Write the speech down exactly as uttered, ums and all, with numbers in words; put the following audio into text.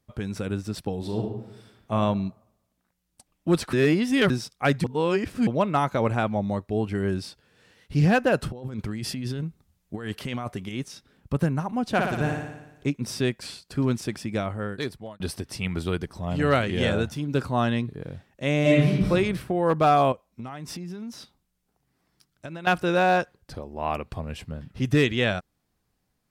weapons at his disposal. Um, what's crazy is I do one knock I would have on Marc Bulger is he had that twelve and three season where he came out the gates, but then not much after that. Eight and six, two and six, he got hurt. I think it's more just the team was really declining. You're right. Yeah, yeah the team declining. Yeah. And he played for about nine seasons. And then after that, took a lot of punishment. He did, yeah.